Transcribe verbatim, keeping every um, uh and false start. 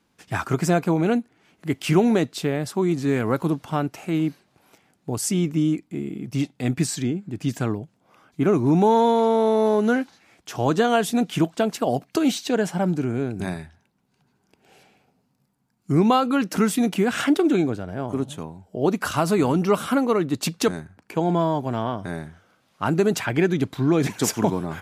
야, 그렇게 생각해 보면은 이게 기록 매체, 소위 이제 레코드판, 테이프, 뭐 씨디, 엠피쓰리, 이제 디지털로 이런 음원을 저장할 수 있는 기록 장치가 없던 시절의 사람들은 네. 음악을 들을 수 있는 기회가 한정적인 거잖아요. 그렇죠. 어디 가서 연주를 하는 거를 이제 직접 네. 경험하거나 네. 안 되면 자기라도 이제 불러야 직접 부르거나